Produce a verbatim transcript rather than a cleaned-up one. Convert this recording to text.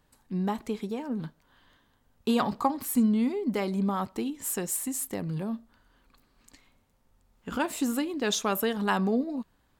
matériel. Et on continue d'alimenter ce système-là. Refuser de choisir l'amour,